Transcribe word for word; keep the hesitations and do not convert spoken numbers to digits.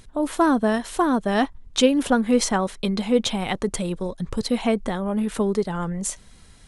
"Oh, father, father!" Jane flung herself into her chair at the table and put her head down on her folded arms.